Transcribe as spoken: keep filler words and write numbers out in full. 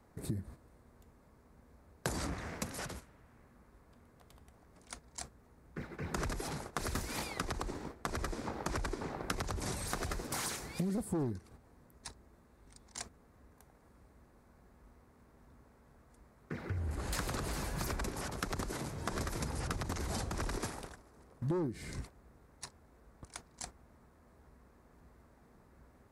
Aqui. Um já foi. Dois.